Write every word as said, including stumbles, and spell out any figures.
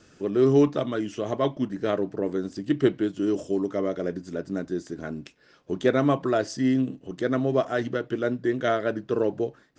go le ho tsamaiso ha bakudi ka haro province ke phepetso e kgolo ka baka la ditsela tsena tse seng hantle go kena mapolasing go kena mo baahi ba phelang teng ka ga ditoropo